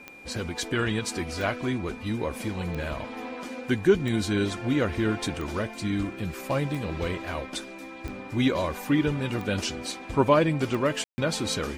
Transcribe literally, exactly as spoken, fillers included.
have experienced exactly what you are feeling now. The good news is we are here to direct you in finding a way out. We are Freedom Interventions, providing the direction necessary